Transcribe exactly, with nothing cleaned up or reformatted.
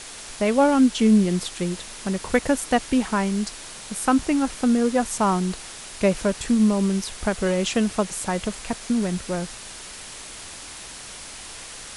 They were on Union Street when a quicker step behind, with something of familiar sound, gave her two moments' preparation for the sight of Captain Wentworth.